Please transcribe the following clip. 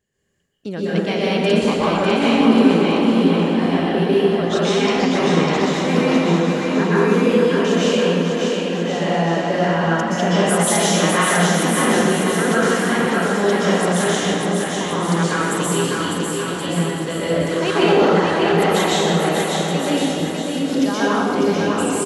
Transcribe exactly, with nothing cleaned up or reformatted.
You know, the